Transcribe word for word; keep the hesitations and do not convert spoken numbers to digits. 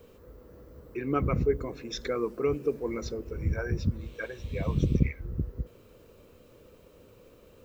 El mapa fue confiscado pronto por las autoridades militares de Austria.